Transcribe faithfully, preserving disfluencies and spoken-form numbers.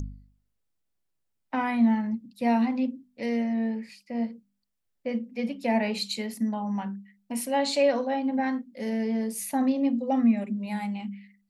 Aynen. Ya hani e, işte de- dedik ya arayış içerisinde olmak. Mesela şey olayını ben e, samimi bulamıyorum yani.